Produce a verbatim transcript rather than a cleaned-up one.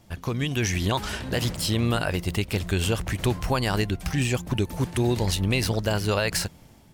La commune de Juillan, la victime avait été quelques heures plus tôt poignardée de plusieurs coups de couteau dans une maison d'Azerex.